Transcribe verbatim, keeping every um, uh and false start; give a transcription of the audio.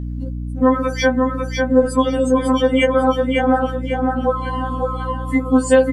في كوسات